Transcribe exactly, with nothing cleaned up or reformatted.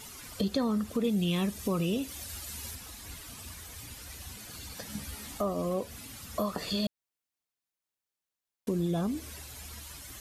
এটা অন করে নেওয়ার পরে ওকে করলাম।